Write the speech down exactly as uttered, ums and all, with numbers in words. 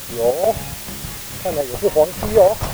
有，看来也是黄鸡哦。